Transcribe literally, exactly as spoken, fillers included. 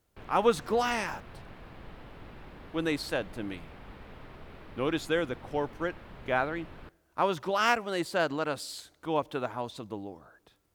I was glad when they said to me, notice there the corporate gathering. I was glad when they said, let us go up to the house of the Lord.